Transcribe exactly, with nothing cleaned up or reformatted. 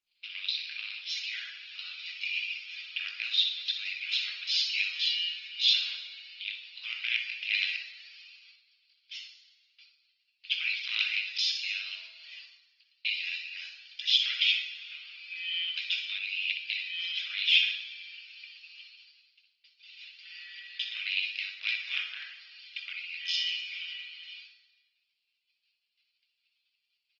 protocols here of the dark elf sports where you can start with skills. So you automatically get twenty-five skill in destruction, a twenty in alteration, twenty in light armor, twenty in sleep.